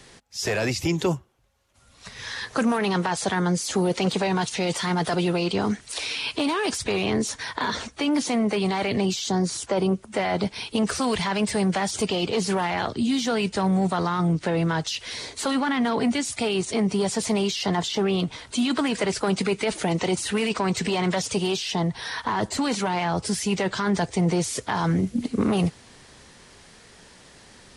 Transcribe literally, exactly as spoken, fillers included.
¿Será distinto? Good morning, Ambassador Mansour. Thank you very much for your time at W Radio. In our experience, uh, things in the United Nations that, in, that include having to investigate Israel usually don't move along very much. So we want to know, in this case, in the assassination of Shireen, do you believe that it's going to be different, that it's really going to be an investigation uh, to Israel to see their conduct in this, um, I mean,